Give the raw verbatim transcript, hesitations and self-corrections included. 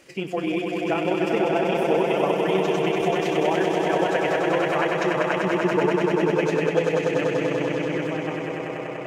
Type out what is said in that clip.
sixteen forty-eight, John Boat, this thing will let me float in about three inches, maybe four inches of water. Now once I get that boat at five inches, I can take this boat into places in multiple places.